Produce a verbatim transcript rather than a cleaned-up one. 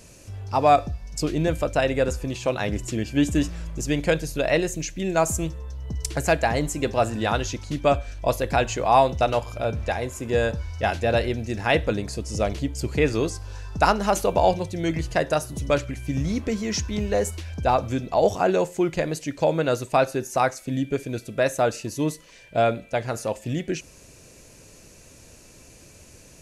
Aber so Innenverteidiger, das finde ich schon eigentlich ziemlich wichtig. Deswegen könntest du da Alisson spielen lassen. Das ist halt der einzige brasilianische Keeper aus der Calcio A und dann noch äh, der einzige, ja, der da eben den Hyperlink sozusagen gibt zu Jesus. Dann hast du aber auch noch die Möglichkeit, dass du zum Beispiel Felipe hier spielen lässt. Da würden auch alle auf Full Chemistry kommen. Also falls du jetzt sagst, Felipe findest du besser als Jesus, ähm, dann kannst du auch Felipe spielen.